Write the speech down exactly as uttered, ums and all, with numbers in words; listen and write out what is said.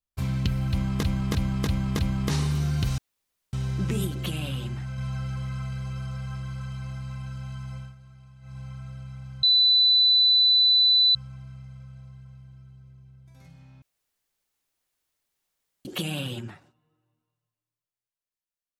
B game. Game.